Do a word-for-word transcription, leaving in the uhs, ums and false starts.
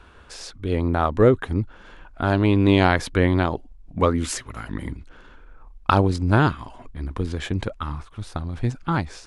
being now broken. I mean the ice being now, well, you see what I mean. I was now in a position to ask for some of his ice.